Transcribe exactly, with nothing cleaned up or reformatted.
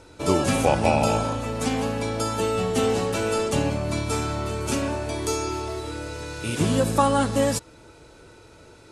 do forró. Iria falar desse